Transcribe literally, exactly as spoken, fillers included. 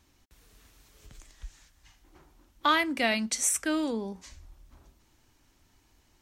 I'm going to school.